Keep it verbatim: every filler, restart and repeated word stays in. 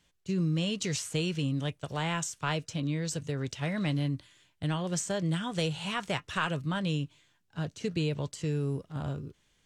do major saving, like the last five, ten years of their retirement. And, and all of a sudden now they have that pot of money uh, to be able to uh,